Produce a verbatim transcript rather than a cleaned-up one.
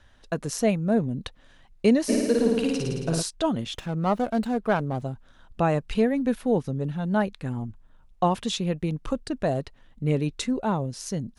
At the same moment, innocent little Kitty astonished her mother and her grandmother by appearing before them in her nightgown, after she had been put to bed nearly two hours since.